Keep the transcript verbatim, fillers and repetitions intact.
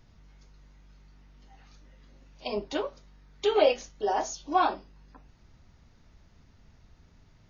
into two x plus one.